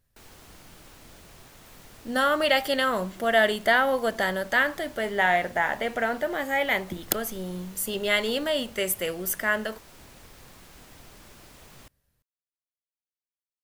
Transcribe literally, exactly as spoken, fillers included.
No, mira que no, por ahorita Bogotá no tanto y pues la verdad, de pronto más adelantico sí, sí me anime y te esté buscando